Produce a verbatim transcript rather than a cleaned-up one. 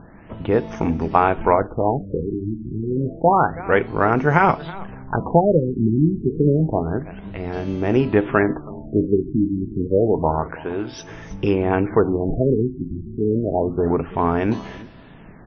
get from live broadcast and fly right around your house. I tried out many different implants and many different digital T V controller boxes, and for the antennas, I was able to find